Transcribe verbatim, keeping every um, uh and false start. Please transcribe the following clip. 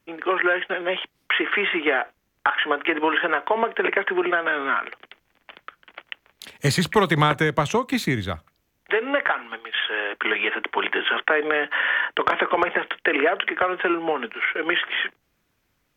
γενικός τουλάχιστον να έχει ψηφίσει για αξιωματική αντιπολίτευση σε ένα κόμμα και τελικά στη Βουλή να είναι ένα άλλο. Εσείς προτιμάτε Πασόκ ή ΣΥΡΙΖΑ? Δεν είναι κάνουμε εμείς επιλογές αντιπολίτευσης. Αυτά είναι. Το κάθε κόμμα έχει τα τελειά του και κάνουν τι θέλουν μόνοι τους. Εμείς